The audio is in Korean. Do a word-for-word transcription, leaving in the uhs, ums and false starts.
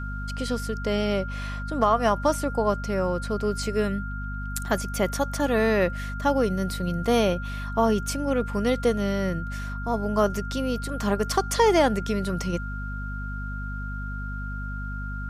시키셨을 때 좀 마음이 아팠을 것 같아요. 저도 지금 아직 제 첫 차를 타고 있는 중인데 아, 이 친구를 보낼 때는 아, 뭔가 느낌이 좀 다르고 첫 차에 대한 느낌이 좀 되게